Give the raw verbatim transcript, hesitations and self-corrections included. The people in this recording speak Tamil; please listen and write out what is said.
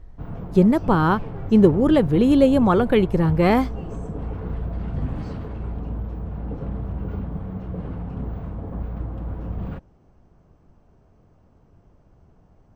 என்னப்பா, இந்த ஊர்ல வெளியிலேயே மலம் கழிக்கிறாங்க.